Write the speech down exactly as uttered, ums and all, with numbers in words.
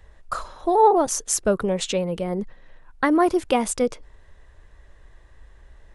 "Course," spoke Nurse Jane again. "I might have guessed it."